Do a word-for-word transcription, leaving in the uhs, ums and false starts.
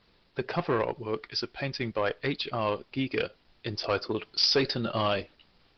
The cover artwork is a painting by H R Giger entitled Satan I.